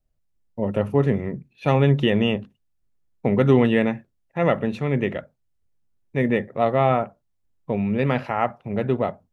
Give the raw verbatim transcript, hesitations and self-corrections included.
โอ้แต่พูดถึงช่องเล่นเกมนี่ผมก็ดูมาเยอะนะถ้าแบบเป็นช่วงเด็กๆอ่ะเด็กๆเราก็ผมเล่น Minecraft ผมก็ดูแบบ